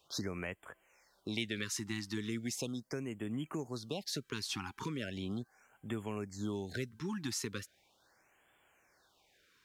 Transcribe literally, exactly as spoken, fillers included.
kilomètres. Les deux Mercedes de Lewis Hamilton et de Nico Rosberg se placent sur la première ligne, devant le duo Red Bull de Sébastien